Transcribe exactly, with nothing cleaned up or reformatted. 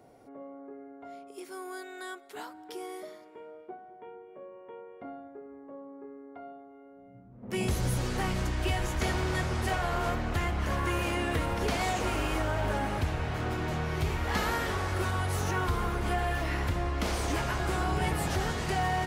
Even when I'm broken, pieces are back together, still in the dark. Let the fear and carry on. I'm growing stronger. Yeah, I'm growing stronger.